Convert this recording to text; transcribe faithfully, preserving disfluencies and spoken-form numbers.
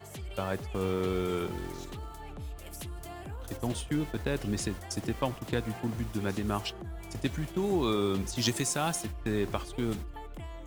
paraître euh, prétentieux peut-être, mais c'est, c'était pas en tout cas du tout le but de ma démarche. C'était plutôt, euh, si j'ai fait ça, c'était parce que